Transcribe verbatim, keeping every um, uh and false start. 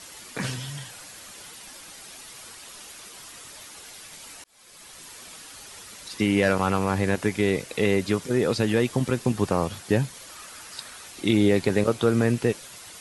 Sí, hermano, imagínate que eh, yo pedí, o sea, yo ahí compré el computador, ¿ya? Y el que tengo actualmente